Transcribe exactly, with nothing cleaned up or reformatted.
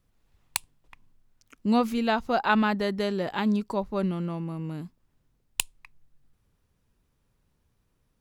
Ŋɔvi la ƒe amadede le anyikɔ ƒe nɔnɔme me.